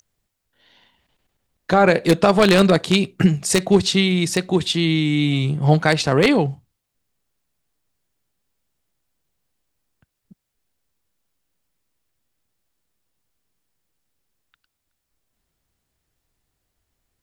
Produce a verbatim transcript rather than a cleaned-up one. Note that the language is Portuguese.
Cara, eu tava olhando aqui. Você curte, você curte Honkai Star Rail?